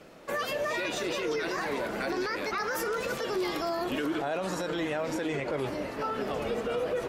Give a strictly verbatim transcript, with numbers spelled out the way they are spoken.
Sí, sí, sí, una línea. Mamá, hagamos una foto conmigo. A ver, vamos a hacer línea, vamos a hacer línea, corre.